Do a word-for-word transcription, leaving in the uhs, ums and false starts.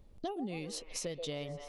No news, said Jane.